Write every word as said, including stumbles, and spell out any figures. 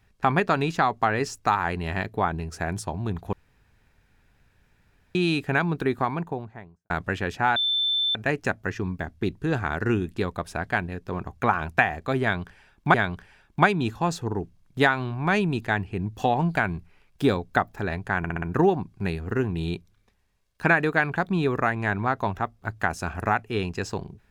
ทำให้ตอนนี้ชาวปาเลสไตน์เนี่ยฮะกว่า หนึ่งแสนสองหมื่น คนที่คณะมนตรีความมั่นคงแห่งสหประชาชาติได้จัดประชุมแบบปิดเพื่อหารือเกี่ยวกับสถานการณ์ในตะวันออกกลางแต่ก็ยังไม่ยังไม่มีข้อสรุปยังไม่มีการเห็นพ้องกันเกี่ยวกับแถลงการณ์ร่วมในเรื่องนี้ขณะเดียวกันครับมีรายงานว่ากองทัพอากาศสหรัฐเองจะส่ง